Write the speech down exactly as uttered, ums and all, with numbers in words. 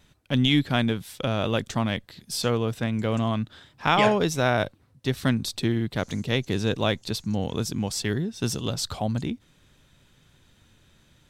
a new kind of uh, electronic solo thing going on. How yeah. is that different to Captain Cake? Is it like just more, is it more serious? Is it less comedy?